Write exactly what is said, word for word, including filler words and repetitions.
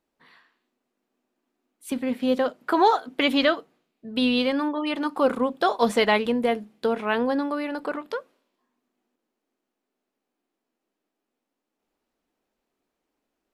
Si prefiero, ¿cómo prefiero vivir en un gobierno corrupto o ser alguien de alto rango en un gobierno corrupto?